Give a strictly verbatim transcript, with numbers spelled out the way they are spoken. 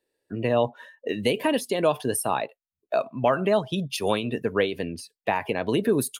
Martindale, they kind of stand off to the side. Uh, Martindale, he joined the Ravens back in, I believe it was